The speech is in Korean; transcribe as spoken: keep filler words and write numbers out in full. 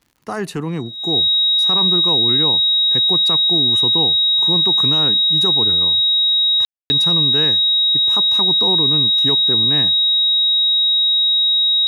딸 재롱이 웃고 사람들과 어울려 배꼽 잡고 웃어도 그건 또 그날 잊어버려요. 다 괜찮은데 이 팥하고 떠오르는 기억 때문에